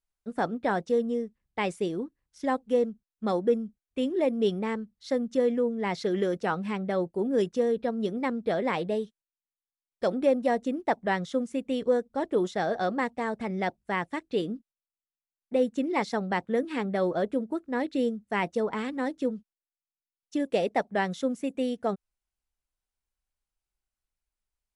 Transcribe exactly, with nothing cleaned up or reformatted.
sản phẩm trò chơi như tài xỉu, slot game, mậu binh, tiến lên miền Nam, sân chơi luôn là sự lựa chọn hàng đầu của người chơi trong những năm trở lại đây. Cổng game do chính tập đoàn Sun City World có trụ sở ở Macau thành lập và phát triển. Đây chính là sòng bạc lớn hàng đầu ở Trung Quốc nói riêng và châu Á nói chung. Chưa kể tập đoàn Sun City còn